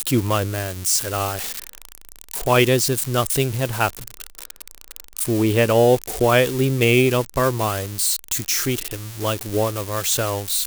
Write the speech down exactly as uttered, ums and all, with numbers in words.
you, my man," said I, quite as if nothing had happened, for we had all quietly made up our minds to treat him like one of ourselves.